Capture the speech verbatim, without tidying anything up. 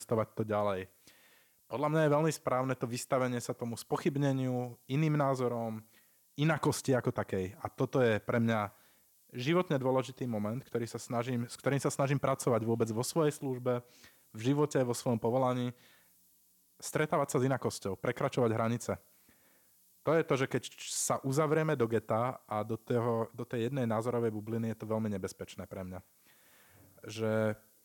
stavať to ďalej. Podľa mňa je veľmi správne to vystavenie sa tomu spochybneniu, iným názorom, inakosti ako takej. A toto je pre mňa životne dôležitý moment, ktorý sa snažím, s ktorým sa snažím pracovať vôbec vo svojej službe, v živote, vo svojom povolaní. Stretávať sa s inakosťou, prekračovať hranice. To je to, že keď sa uzavrieme do geta a do, toho, do tej jednej názorovej bubliny, je to veľmi nebezpečné pre mňa. Že